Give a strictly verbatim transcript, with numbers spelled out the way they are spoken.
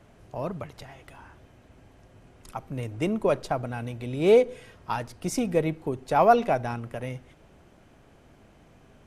और बढ़ जाएगा। अपने दिन को अच्छा बनाने के लिए आज किसी गरीब को चावल का दान करें।